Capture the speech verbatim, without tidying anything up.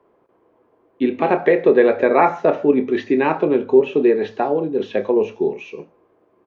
Il parapetto della terrazza fu ripristinato nel corso dei restauri del secolo scorso.